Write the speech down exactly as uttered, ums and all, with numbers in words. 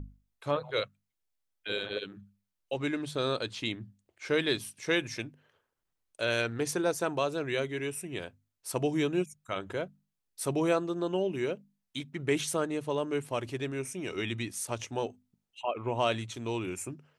Kanka, eee, o bölümü sana açayım. Şöyle şöyle düşün. Eee, mesela sen bazen rüya görüyorsun ya. Sabah uyanıyorsun kanka. Sabah uyandığında ne oluyor? İlk bir beş saniye falan böyle fark edemiyorsun ya. Öyle bir saçma ha- ruh hali içinde oluyorsun.